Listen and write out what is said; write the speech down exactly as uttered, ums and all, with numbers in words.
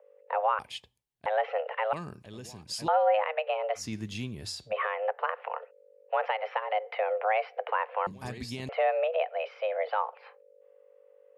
I watched. I listened. I learned. I listened. Slowly, I began to see the genius behind the platform. Once I decided to embrace the platform, I began to immediately see results.